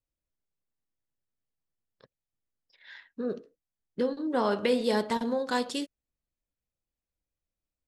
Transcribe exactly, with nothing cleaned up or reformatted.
Ừ, đúng rồi, bây giờ tao muốn coi chiếc